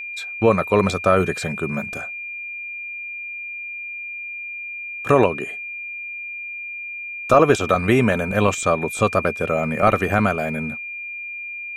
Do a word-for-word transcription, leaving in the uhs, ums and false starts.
vuonna kolmesataayhdeksänkymmentä. Prologi. Talvisodan viimeinen elossa ollut sotaveteraani Arvi Hämäläinen